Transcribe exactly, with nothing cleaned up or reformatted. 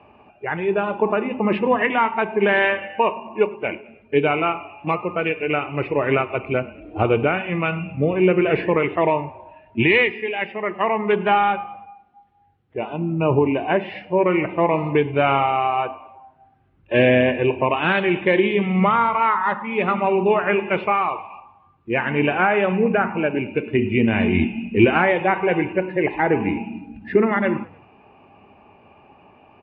يعني إذا أكو طريق مشروع إلى قتله يقتل، إذا لا ماكو طريق إلى مشروع إلى قتله. هذا دائما مو إلا بالأشهر الحرم. ليش الأشهر الحرم بالذات؟ كأنه الأشهر الحرم بالذات آه القرآن الكريم ما راعى فيها موضوع القصاص. يعني الآية مو داخلة بالفقه الجنائي، الآية داخلة بالفقه الحربي. شنو معنى